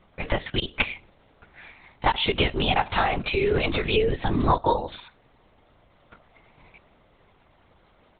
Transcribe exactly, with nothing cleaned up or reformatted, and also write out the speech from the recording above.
for this week. That should give me enough time to interview some locals.